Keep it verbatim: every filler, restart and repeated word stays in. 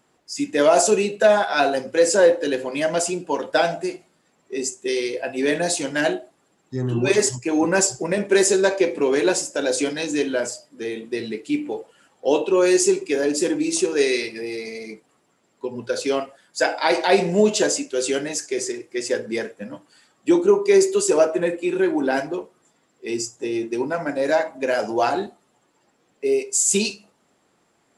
Si te vas ahorita a la empresa de telefonía más importante este, a nivel nacional, tú ves que unas, una empresa es la que provee las instalaciones de las, de, del equipo. Otro es el que da el servicio de, de conmutación. O sea, hay, hay muchas situaciones que se, que se advierten, ¿no? Yo creo que esto se va a tener que ir regulando este, de una manera gradual. Eh, sí,